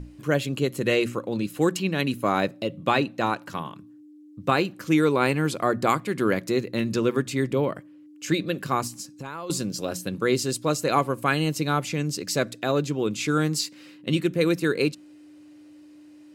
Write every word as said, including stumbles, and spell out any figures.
Impression kit today for only fourteen ninety-five at Byte dot com. Byte clear aligners are doctor-directed and delivered to your door. Treatment costs thousands less than braces, plus they offer financing options, accept eligible insurance, and you could pay with your H...